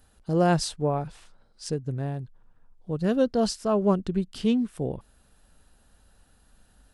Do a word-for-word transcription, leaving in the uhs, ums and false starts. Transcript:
"Alas, wife," said the man, "whatever dost thou want to be king for?"